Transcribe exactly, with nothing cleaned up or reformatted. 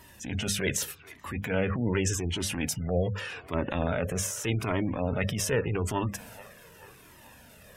interest rates quicker, who raises interest rates more. But uh, at the same time, uh, like you said, you know, volatility